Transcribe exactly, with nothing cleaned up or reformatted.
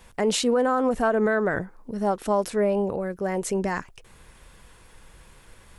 and she went on without a murmur, without faltering or glancing back.